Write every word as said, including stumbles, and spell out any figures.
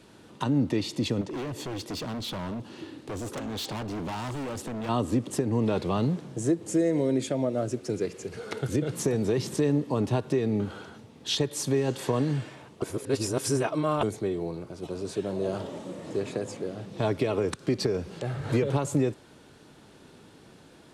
andächtig und ehrfürchtig anschauen. Das ist eine Stradivari aus dem Jahr siebzehnhundert wann? siebzehn, Moment, ich schau mal nach, siebzehn sechzehn. siebzehn sechzehn und hat den Schätzwert von? Das ist ja immer fünf Millionen, also das ist so dann der, der Schätzwert. Herr Gerrit, bitte, wir passen jetzt